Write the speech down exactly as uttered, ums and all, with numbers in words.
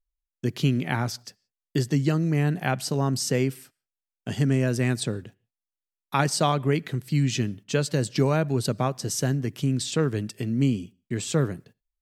The king asked, "Is the young man Absalom safe?" Ahimaaz answered, "I saw great confusion just as Joab was about to send the king's servant and me, your servant.